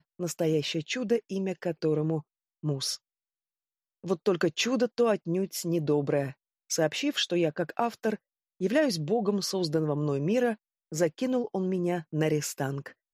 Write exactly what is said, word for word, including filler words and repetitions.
настоящее чудо, имя которому Мус. Вот только чудо-то отнюдь недоброе. Сообщив, что я, как автор, являюсь богом созданного мной мира, закинул он меня на рестанг,